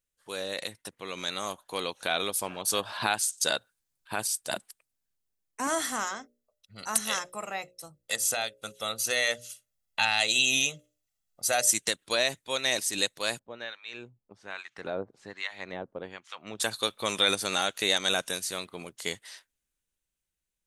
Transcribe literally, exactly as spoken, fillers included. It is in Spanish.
puede este, por lo menos colocar los famosos hashtag, hashtag. Ajá, Ujú. ajá, Eh, correcto. exacto, entonces ahí, o sea, si te puedes poner, si le puedes poner mil, o sea, literal sería genial, por ejemplo, muchas cosas con relacionadas que llamen la atención, como que